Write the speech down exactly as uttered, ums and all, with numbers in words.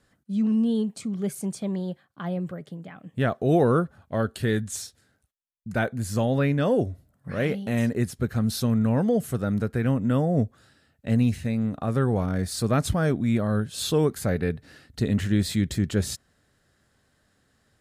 You need to listen to me. I am breaking down. Yeah. Or our kids, that this is all they know. Right. right. And it's become so normal for them that they don't know anything otherwise. So that's why we are so excited to introduce you to just